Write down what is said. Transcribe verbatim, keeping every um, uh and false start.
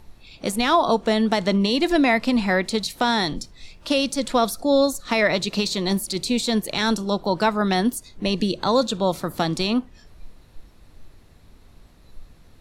is now open by the Native American Heritage Fund. K through twelve schools, higher education institutions, and local governments may be eligible for funding.